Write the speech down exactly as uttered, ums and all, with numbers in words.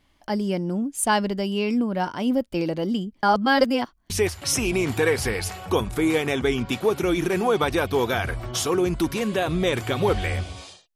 ಅಲಿಯನ್ನು ಸಾವಿರದ ಏಳುನೂರ ಐವತ್ತೇಳರಲ್ಲಿ ಅಬರ್ದ್ಯ Sin intereses. Confía en el veinticuatro y renueva ya tu hogar. Solo en tu tienda Mercamueble.